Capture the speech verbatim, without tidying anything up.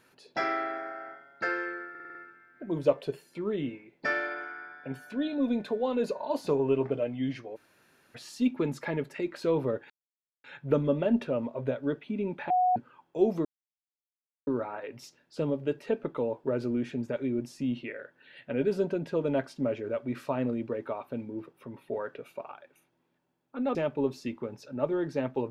It moves up to three. And three moving to one is also a little bit unusual. Our sequence kind of takes over. The momentum of that repeating pattern overrides some of the typical resolutions that we would see here. And it isn't until the next measure that we finally break off and move from four to five. Another example of sequence, another example of